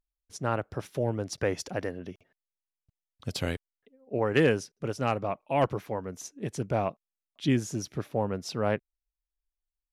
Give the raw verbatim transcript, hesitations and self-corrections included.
It's not a performance-based identity. That's right. Or it is, but it's not about our performance. It's about Jesus's performance, right?